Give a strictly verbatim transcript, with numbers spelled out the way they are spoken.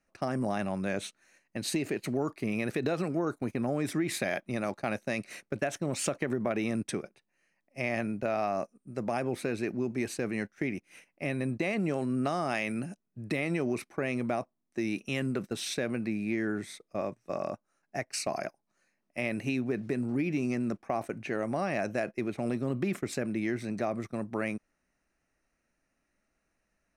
timeline on this and see if it's working. And if it doesn't work, we can always reset, you know, kind of thing. But that's going to suck everybody into it. And uh, the Bible says it will be a seven-year treaty. And in Daniel nine, Daniel was praying about the end of the seventy years of uh, exile. And he had been reading in the prophet Jeremiah that it was only going to be for seventy years and God was going to bring